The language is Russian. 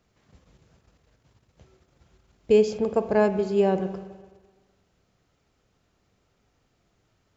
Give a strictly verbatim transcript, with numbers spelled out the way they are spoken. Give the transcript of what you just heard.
песенка про обезьянок